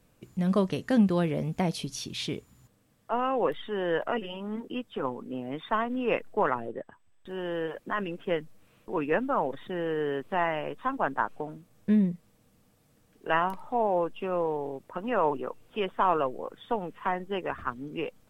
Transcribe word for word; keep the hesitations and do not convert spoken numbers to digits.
能够给更多人带去启示。呃，我是二零一九年三月过来的，是难民签。我原本我是在餐馆打工，嗯，然后就朋友有介绍了我送餐这个行业，